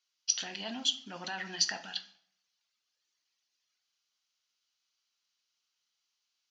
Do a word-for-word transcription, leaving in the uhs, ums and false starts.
Los australianos lograron escapar.